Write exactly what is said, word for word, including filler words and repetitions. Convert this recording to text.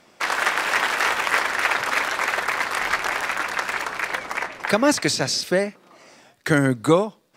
Comment est-ce que ça se fait qu'un gars